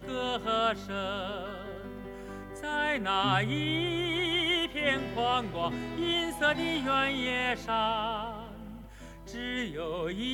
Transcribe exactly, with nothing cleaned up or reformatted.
歌声在那一片宽广银色的原野上，只有一